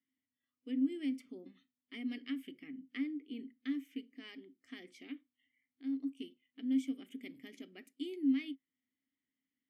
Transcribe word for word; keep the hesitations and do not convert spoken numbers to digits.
When we went home, I am an African, and in African culture, um, okay, I'm not sure of African culture, but in my